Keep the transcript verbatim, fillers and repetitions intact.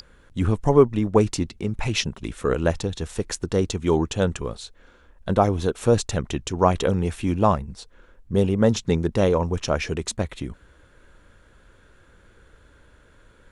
You have probably waited impatiently for a letter to fix the date of your return to us, and I was at first tempted to write only a few lines, merely mentioning the day on which I should expect you.